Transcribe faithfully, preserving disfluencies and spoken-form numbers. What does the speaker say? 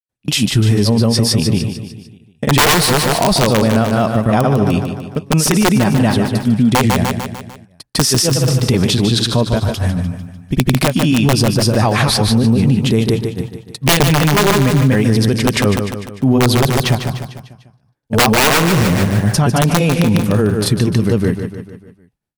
each to his own city. And Joseph also went up from Galilee, from the city of Nazareth to Judea, to the city of David, which is called Bethlehem, because he was of the house of lineage of David, being Mary his betrothed, who was with child. And while they were there, time came for her to be delivered.